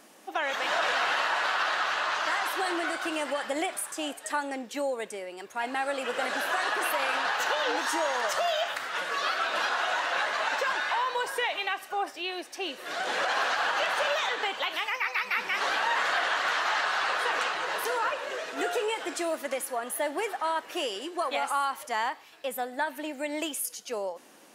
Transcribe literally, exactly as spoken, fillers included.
Very big. That's when we're looking at what the lips, teeth, tongue and jaw are doing, and primarily we're going to be focusing on the jaw. Teeth? I'm almost certain you're not supposed to use teeth. Just a little bit, like... It's all right. Looking at the jaw for this one, so with R P, what yes. we're after is a lovely released jaw.